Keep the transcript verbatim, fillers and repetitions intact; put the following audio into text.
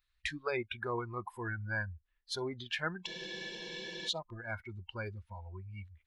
Too late to go and look for him then, so he determined to have supper after the play the following evening.